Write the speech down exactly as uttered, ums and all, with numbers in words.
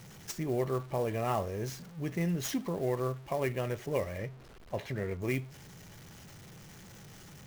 is the order Polygonales within the superorder Polygoniflorae, alternatively